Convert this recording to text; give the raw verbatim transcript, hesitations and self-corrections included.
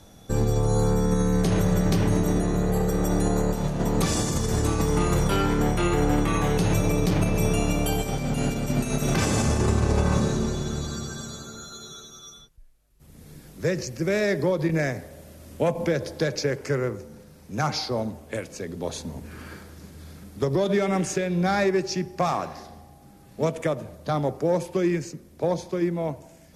Već dve godine opet teče krv našom Herceg Bosnom. Dogodio nam se najveći pad otkad tamo postoji, postojimo